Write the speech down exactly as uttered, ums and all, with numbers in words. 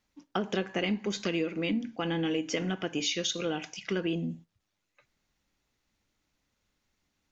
El tractarem posteriorment quan analitzem la petició sobre l'article vint.